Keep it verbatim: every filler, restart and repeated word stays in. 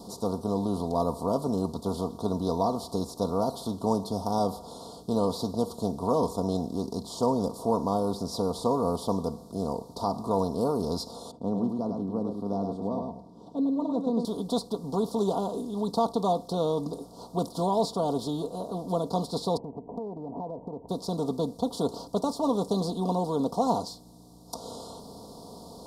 that are going to lose a lot of revenue, but there's going to be a lot of states that are actually going to have, you know, significant growth. I mean, it, it's showing that Fort Myers and Sarasota are some of the, you know, top growing areas, and we've got to be ready for that as well. And one of the things, just briefly, uh, we talked about uh, withdrawal strategy uh, when it comes to Social Security and how that sort of fits into the big picture, but that's one of the things that you went over in the class.